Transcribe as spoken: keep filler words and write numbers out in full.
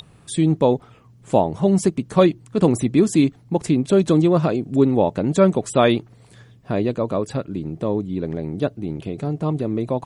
宣布防空識別區。佢同時表示，目前最重要嘅係緩和緊張局勢。喺一九九七年到二零零一年期間擔任美國